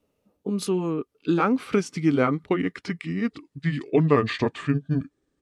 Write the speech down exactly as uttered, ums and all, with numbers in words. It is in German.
um so langfristige Lernprojekte geht, die online stattfinden,